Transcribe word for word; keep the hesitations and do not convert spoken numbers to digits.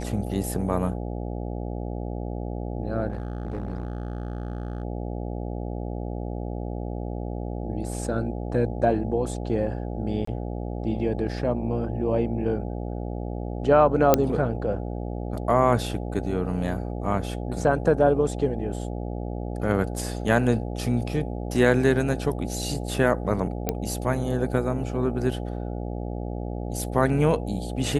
Çünkü isim bana. Yani bilemiyorum. Vicente Del Bosque mi? Didier Deschamps mı? Joachim Löw. Cevabını alayım kanka. A şıkkı diyorum ya. A şıkkı. Vicente Del Bosque mi diyorsun? Evet. Yani çünkü diğerlerine çok hiç, hiç şey yapmadım. O İspanya ile kazanmış olabilir. İspanyol bir şey